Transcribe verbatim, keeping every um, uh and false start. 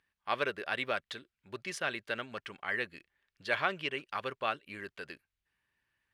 அவரது அறிவாற்றல், புத்திசாலித்தனம் மற்றும் அழகு ஜஹாங்கீரை அவர்பால் இழுத்தது.